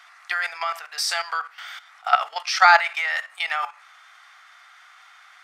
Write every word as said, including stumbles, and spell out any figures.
during the month of December. Uh, we'll try to get, you know,